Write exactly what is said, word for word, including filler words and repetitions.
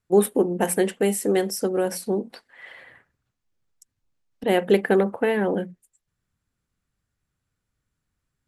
busco bastante conhecimento sobre o assunto para ir aplicando com ela.